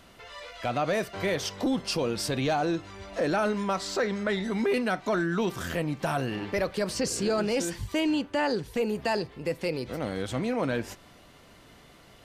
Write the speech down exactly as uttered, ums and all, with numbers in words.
Cada vez que escucho el serial, el alma se me ilumina con luz genital. Pero qué obsesión, es cenital, cenital de cenit. Bueno, eso mismo en el...